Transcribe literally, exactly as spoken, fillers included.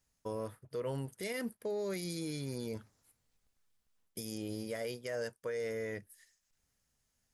Duró un tiempo y, y ahí ya después